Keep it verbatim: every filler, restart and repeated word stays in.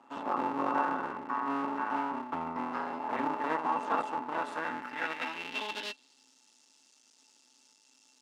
entremos a su presencia.